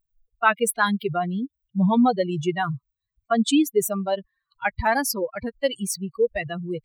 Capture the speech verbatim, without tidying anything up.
پاکستان کے بانی محمد علی جناح پچیس دسمبر اٹھارہ سو اٹھہتر عیسوی کو پیدا ہوئے